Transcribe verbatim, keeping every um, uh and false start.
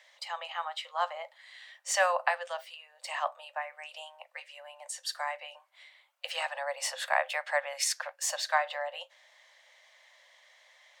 tell me how much you love it. So I would love for you to help me by rating, reviewing, and subscribing. If you haven't already subscribed, you're probably subscribed already.